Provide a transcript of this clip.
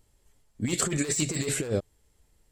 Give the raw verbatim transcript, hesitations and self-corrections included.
huit rue de la Cité des Fleurs